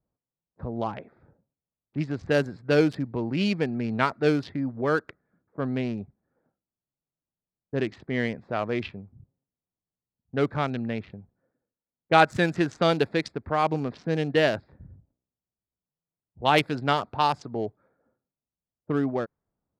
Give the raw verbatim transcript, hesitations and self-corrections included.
to life. Jesus says it's those who believe in me, not those who work for me, that experience salvation. No condemnation. God sends His Son to fix the problem of sin and death. Life is not possible through work.